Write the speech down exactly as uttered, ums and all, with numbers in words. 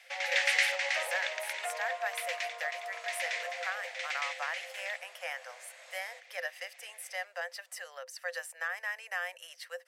Irresistible Presents. Start by saving thirty-three percent with Prime on all body care and candles. Then get a fifteen stem bunch of tulips for just nine ninety-nine each with